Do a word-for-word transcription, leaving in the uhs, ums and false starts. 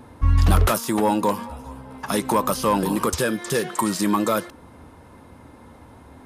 na kasi uongo haikuwa kasongo. Niko tempted kuzima ngati